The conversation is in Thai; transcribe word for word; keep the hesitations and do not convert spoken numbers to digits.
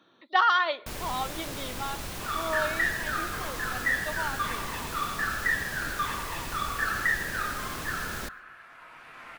ได้พร้อมยินดีมากเฮ้ยในที่สุดวันนี้ก็มาถึง